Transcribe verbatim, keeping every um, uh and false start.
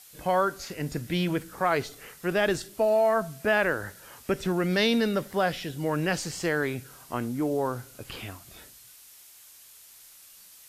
part and to be with Christ, for that is far better. But to remain in the flesh is more necessary on your account.